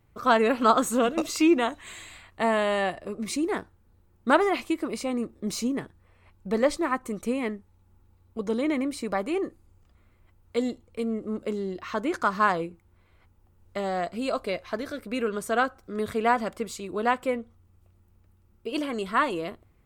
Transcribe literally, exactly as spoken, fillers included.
قالي رحنا أصلا مشينا آه مشينا ما بدنا أحكي لكم إيش يعني مشينا. بلشنا على التنتين وضلينا نمشي. وبعدين الحديقة هاي آه هي أوكي حديقة كبيرة والمسارات من خلالها بتمشي، ولكن إلها نهاية